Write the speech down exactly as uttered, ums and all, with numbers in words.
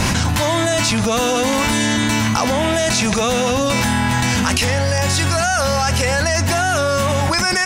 Won't let you go, I won't let you go. I can't let you go, I can't let go.